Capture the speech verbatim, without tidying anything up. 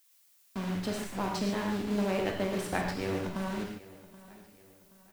Um, just watching them and the way that they respect you. Um,